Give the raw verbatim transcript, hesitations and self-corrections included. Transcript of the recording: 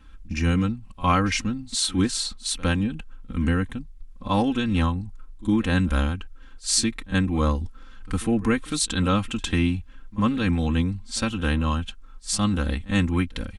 German, Irishman, Swiss, Spaniard, American, old and young, good and bad, sick and well, before breakfast and after tea, Monday morning, Saturday night, Sunday and weekday.